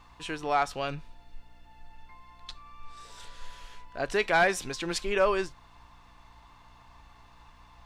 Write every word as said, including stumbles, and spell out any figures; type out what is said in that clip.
Here's the last one. That's it, guys. Mister Mosquito is